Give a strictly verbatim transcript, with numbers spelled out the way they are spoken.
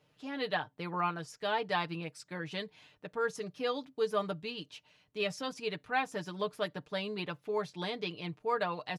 Canada. They were on a skydiving excursion. The person killed was on the beach. The Associated Press says it looks like the plane made a forced landing in Porto as